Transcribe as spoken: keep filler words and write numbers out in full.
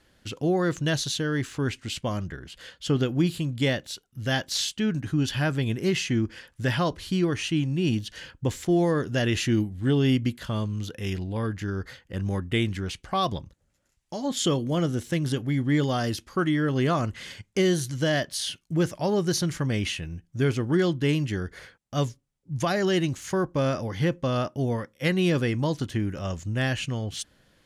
or if necessary, first responders, so that we can get that student who is having an issue the help he or she needs before that issue really becomes a larger and more dangerous problem. Also, one of the things that we realized pretty early on is that with all of this information, there's a real danger of violating FERPA or HIPAA or any of a multitude of national